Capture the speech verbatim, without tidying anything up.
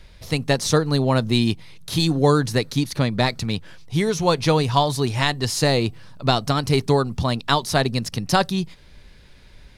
I think that's certainly one of the key words that keeps coming back to me. Here's what Joey Halzle had to say about Dont'e Thornton playing outside against Kentucky.